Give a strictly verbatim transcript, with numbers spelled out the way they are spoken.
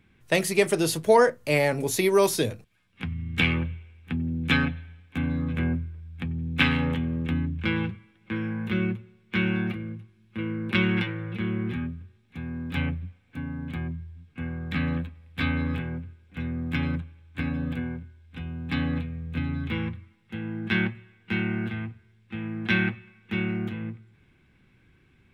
Thanks again for the support, and we'll see you real soon.